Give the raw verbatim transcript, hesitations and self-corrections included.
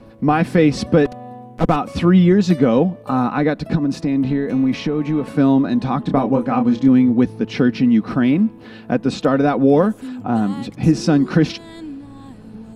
my face, but about three years ago, uh, I got to come and stand here, and we showed you a film and talked about what God was doing with the church in Ukraine at the start of that war. Um, his son Christian